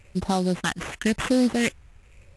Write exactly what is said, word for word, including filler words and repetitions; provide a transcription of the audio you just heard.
and tells us that scriptures are